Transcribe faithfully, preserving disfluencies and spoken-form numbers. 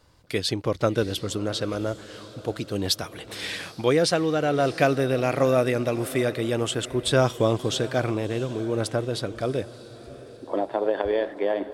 que es importante después de una semana un poquito inestable. Voy a saludar al alcalde de la Roda de Andalucía, que ya nos escucha, Juan José Carnerero. Muy buenas tardes, alcalde. Buenas tardes, Javier. ¿Qué hay?